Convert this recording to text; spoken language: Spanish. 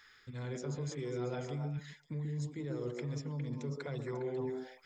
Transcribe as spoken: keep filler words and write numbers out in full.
imaginar esa sociedad, alguien muy inspirador que en ese momento cayó